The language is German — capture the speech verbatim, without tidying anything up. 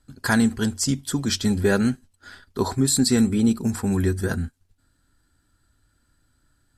kann im Prinzip zugestimmt werden, doch müssen sie ein wenig umformuliert werden.